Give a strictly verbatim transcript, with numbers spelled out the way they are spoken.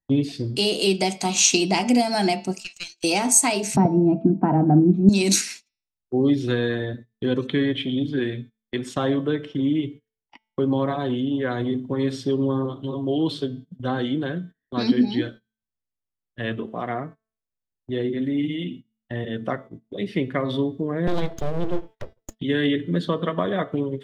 Ixi. E ele deve estar cheio da grana, né? Porque vender açaí e farinha aqui no Pará dá muito dinheiro. Pois é, era o que eu ia te dizer. Ele saiu daqui, foi morar aí, aí ele conheceu uma, uma moça daí, né? Lá de, de, Uhum. é, do Pará. E aí ele, é, tá, enfim, casou com ela e tal. E aí ele começou a trabalhar com